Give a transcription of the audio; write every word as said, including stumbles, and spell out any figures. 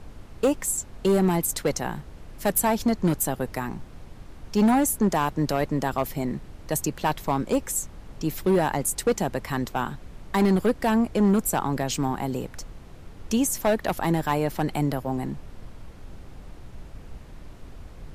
X, ehemals Twitter, verzeichnet Nutzerrückgang. Die neuesten Daten deuten darauf hin, dass die Plattform X, die früher als Twitter bekannt war, einen Rückgang im Nutzerengagement erlebt. Dies folgt auf eine Reihe von Änderungen.